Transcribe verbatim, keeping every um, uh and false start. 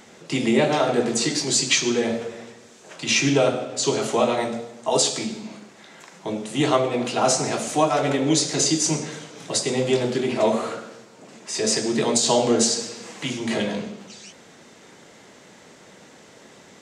die Lehrer an der Bezirksmusikschule die Schüler so hervorragend ausbilden. Und wir haben in den Klassen hervorragende Musiker sitzen, aus denen wir natürlich auch sehr, sehr gute Ensembles bilden können.